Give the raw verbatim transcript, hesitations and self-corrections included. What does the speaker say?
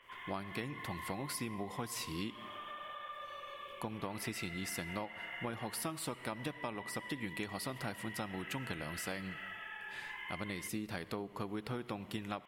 環境同房屋事務開始。工黨此前已承諾為學生削減一百六十億元嘅學生貸款債務中嘅兩成。阿賓尼斯提到佢會推動建立